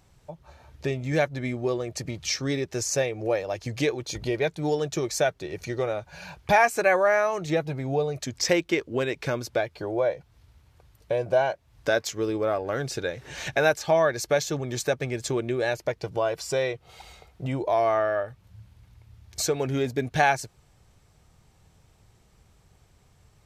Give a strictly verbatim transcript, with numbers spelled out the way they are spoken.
then you have to be willing to be treated the same way. Like, you get what you give. You have to be willing to accept it. If you're going to pass it around, you have to be willing to take it when it comes back your way. And that that's really what I learned today. And that's hard, especially when you're stepping into a new aspect of life. Say you are someone who has been passive